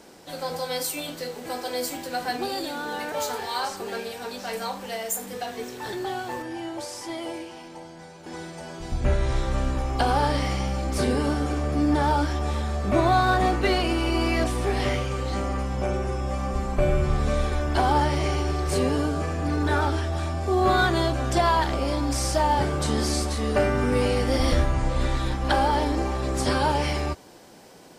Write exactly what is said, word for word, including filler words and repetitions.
Quand on m'insulte ou quand on insulte ma famille ou mes proches à moi, comme ma meilleure amie par exemple, ça me fait pas plaisir.